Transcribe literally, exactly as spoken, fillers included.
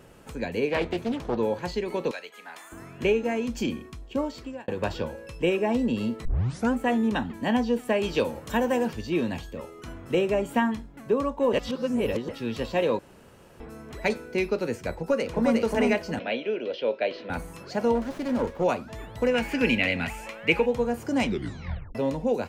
ですが例外的に歩道を走ることができます。例外いち、標識がある場所。例外に、さんさい未満ななじゅっさい以上体が不自由な人。例外さん、道路工事駐車車両。はい、ということですが、ここでコメントされがちなマイルールを紹介します。車道を走るのが怖い。これはすぐに慣れます。凸凹が少ないので、歩道の方が